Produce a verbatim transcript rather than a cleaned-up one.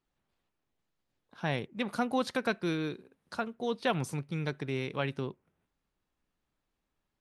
はい。でも観光地価格、観光地はもうその金額で割と、